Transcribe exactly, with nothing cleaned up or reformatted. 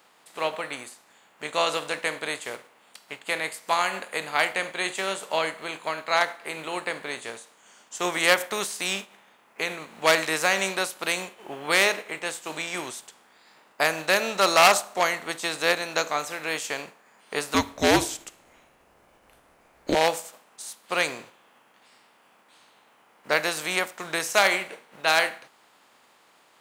properties because of the temperature. It can expand in high temperatures or it will contract in low temperatures. So we have to see in while designing the spring where it is to be used. And then the last point which is there in the consideration is the cost of spring. That is, we have to decide that